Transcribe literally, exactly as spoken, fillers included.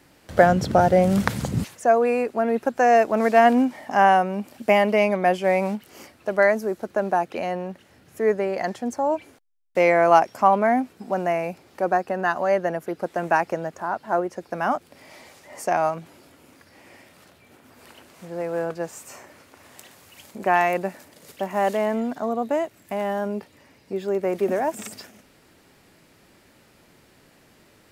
Brown spotting. So we, when we put the, when we're done um, banding or measuring the birds, we put them back in through the entrance hole. They are a lot calmer when they go back in that way than if we put them back in the top, how we took them out. So usually we'll just guide the head in a little bit, and usually they do the rest.